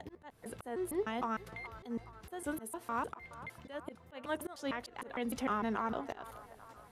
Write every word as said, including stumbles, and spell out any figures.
says I on and this is off. Does it like let's actually turn on and on.